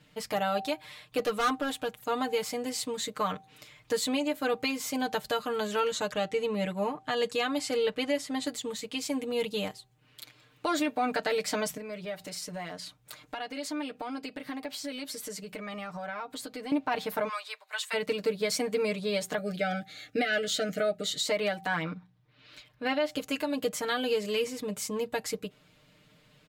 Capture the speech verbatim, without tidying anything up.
καραόκε και το Vampro ως πλατφόρμα διασύνδεσης μουσικών. Το σημείο διαφοροποίησης είναι ο ταυτόχρονος ρόλος του ακροατή δημιουργού, αλλά και η άμεση αλληλεπίδραση μέσω της μουσικής συνδημιουργίας. Πώς λοιπόν καταλήξαμε στη δημιουργία αυτής της ιδέας? Παρατηρήσαμε λοιπόν ότι υπήρχαν κάποιες ελλείψεις στη συγκεκριμένη αγορά, όπως το ότι δεν υπάρχει εφαρμογή που προσφέρει τη λειτουργία συνδημιουργίας τραγουδιών με άλλους ανθρώπους σε real time. Βέβαια, σκεφτήκαμε και τις ανάλογες λύσεις με τη συνύπαρξη